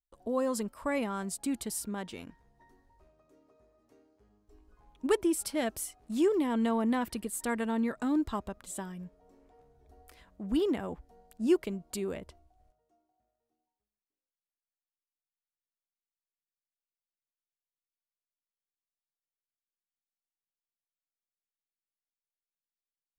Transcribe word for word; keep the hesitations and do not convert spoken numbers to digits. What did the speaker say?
oils and crayons due to smudging. With these tips, you now know enough to get started on your own pop-up design. We know you can do it.